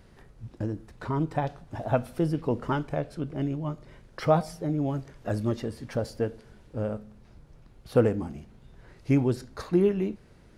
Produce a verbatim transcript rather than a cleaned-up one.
uh, contact, have physical contacts with anyone, trust anyone as much as he trusted uh, Soleimani. He was clearly